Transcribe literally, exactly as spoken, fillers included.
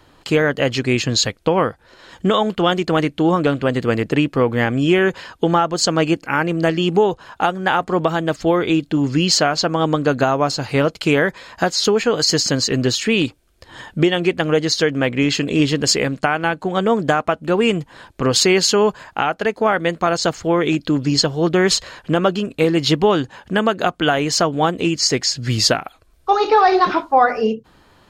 care at education sector. Noong twenty twenty-two hanggang twenty twenty-three program year, umabot sa mahigit anim na libo ang naaprobahan na four A two visa sa mga manggagawa sa healthcare at social assistance industry. Binanggit ng Registered Migration Agent na si M. Tanag kung anong dapat gawin, proseso at requirement para sa four A two visa holders na maging eligible na mag-apply sa one eighty-six visa. Kung ikaw ay naka four A